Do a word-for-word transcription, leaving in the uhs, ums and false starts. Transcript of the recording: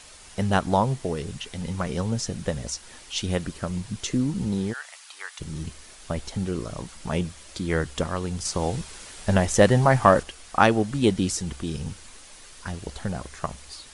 In that long voyage, and in my illness at Venice, she had become too near and dear to me, my tender love, my dear darling soul, and I said in my heart, I will be a decent being. I will turn out trumps.